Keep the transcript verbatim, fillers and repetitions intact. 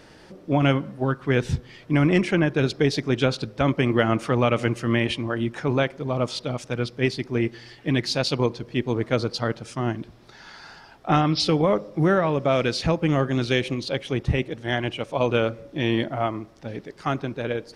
Want to work with, you know, an intranet that is basically just a dumping ground for a lot of information, where you collect a lot of stuff that is basically inaccessible to people because it's hard to find. Um, so what we're all about is helping organizations actually take advantage of all the, uh, um, the, the content that it's